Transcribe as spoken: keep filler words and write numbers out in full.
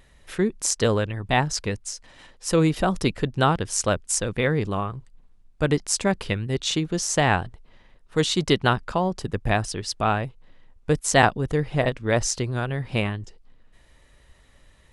fruit still in her baskets, so he felt he could not have slept so very long. But it struck him that she was sad, for she did not call to the passers-by, but sat with her head resting on her hand.